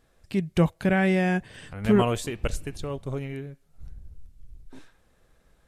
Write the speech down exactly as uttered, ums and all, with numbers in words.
do kraje. A nemaluješ si i prsty třeba u toho někdy?